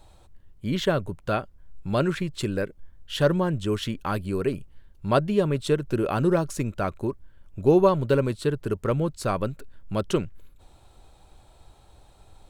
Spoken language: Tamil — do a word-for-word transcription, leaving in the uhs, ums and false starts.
ஈஷா குப்தா, மனுஷி சில்லர், ஷர்மான் ஜோஷி ஆகியோரை மத்திய அமைச்சர் திரு அனுராக் சிங் தாக்கூர், கோவா முதலமைச்சர் திரு பிரமோத் சாவந்த் மற்றும்